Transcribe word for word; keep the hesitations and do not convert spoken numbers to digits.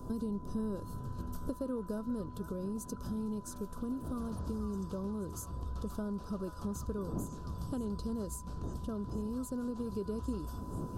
In Perth, the federal government agrees to pay an extra twenty-five billion dollars to fund public hospitals. And in tennis, John Peers and Olivia Gadecki